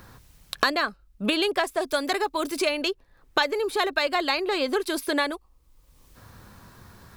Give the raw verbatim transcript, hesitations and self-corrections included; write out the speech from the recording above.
అన్నా, బిల్లింగ్ కాస్త తొందరగా పూర్తి చేయండి! పది నిమిషాలు పైగా లైన్లో ఎదురు చూస్తున్నాను.